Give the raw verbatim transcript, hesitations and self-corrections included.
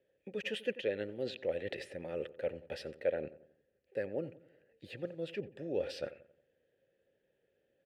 بہٕ چھُس نہٕ ٹرٛینَن منٛز ٹویلیٹ استعمال کرُن پسنٛد کران تٔمۍ ووٚن یِمن منٛز چھُ بو آسان